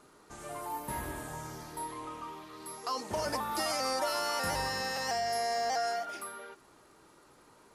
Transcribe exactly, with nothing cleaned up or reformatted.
I'm born again.